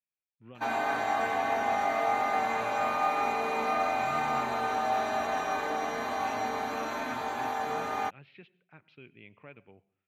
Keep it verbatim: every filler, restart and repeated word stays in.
running. It's just absolutely incredible.